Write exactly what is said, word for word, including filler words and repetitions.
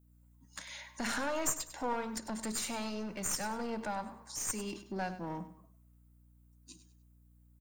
The highest point of the chain is only above sea level.